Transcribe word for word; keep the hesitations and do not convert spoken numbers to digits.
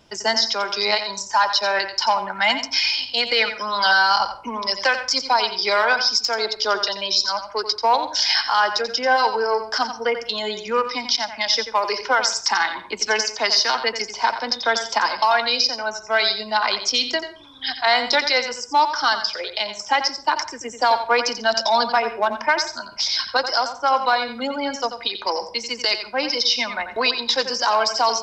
represents Georgia in such a tournament. In the um, uh, thirty-five year history of Georgia national football, uh, Georgia will compete in the European Championship for the first time. It's very special that it happened first time. Our nation was very united. And Georgia is a small country, and such a success is celebrated not only by one person, but also by millions of people. This is a great achievement. We introduce ourselves